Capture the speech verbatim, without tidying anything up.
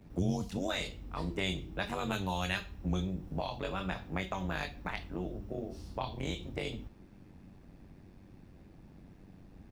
กูช่วยเอาจริงแล้วถ้ามันมางอนะมึงบอกเลยว่าแบบไม่ต้องมาแตะลูกกูบอกนี้จริง